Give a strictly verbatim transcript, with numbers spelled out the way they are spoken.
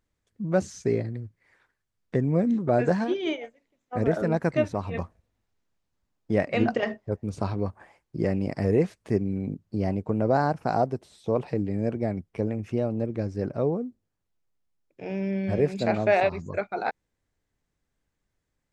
بس يعني المهم بس دي بعدها ذكرى صعبة عرفت انها قوي. كانت كمل كمل. مصاحبة. يعني لا، امتى؟ كانت مصاحبة. يعني عرفت ان يعني كنا بقى عارفة قعدة الصلح اللي نرجع نتكلم فيها ونرجع زي الأول. مم، عرفت مش انها عارفة قوي مصاحبة. الصراحة.